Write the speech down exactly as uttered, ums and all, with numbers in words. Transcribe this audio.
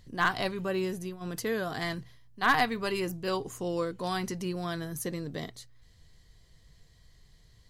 not everybody is D one material, and not everybody is built for going to D one and sitting the bench.